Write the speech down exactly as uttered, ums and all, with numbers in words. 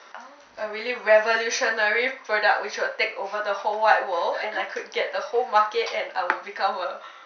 a really revolutionary product which will take over the whole wide world and I could get the whole market and I will become a